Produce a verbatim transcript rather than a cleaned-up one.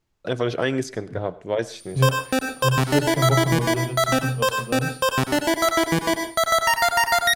Einfach nicht eingescannt gehabt, weiß ich nicht. Ja. Hast du jetzt keinen Bock, nochmal wieder zu gucken, was du sagst?